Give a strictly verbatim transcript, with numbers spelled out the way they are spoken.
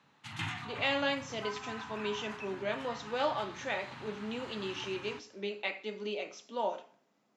The airline said its transformation program was well on track with new initiatives being actively explored.